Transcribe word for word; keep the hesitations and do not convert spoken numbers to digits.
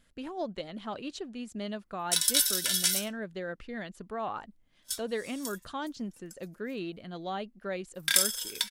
Behold, then, how each of these men of God differed in the manner of their appearance abroad, though their inward consciences agreed in a like grace of virtue.